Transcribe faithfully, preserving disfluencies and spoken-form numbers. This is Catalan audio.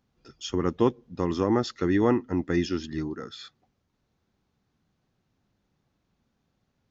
sobretot dels homes que viuen en països lliures.